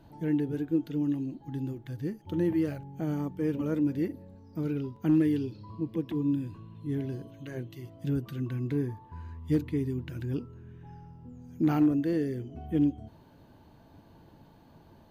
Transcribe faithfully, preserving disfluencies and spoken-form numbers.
இரண்டு பேருக்கும் திருமணம் முடிந்து விட்டது. துணைவியார் பெயர் வளர்மதி. அவர்கள் அண்மையில் முப்பத்தி ஒன்று ஏழு ரெண்டாயிரத்தி இருபத்தி ரெண்டு அன்று இயற்கை எய்து விட்டார்கள். நான் வந்து என்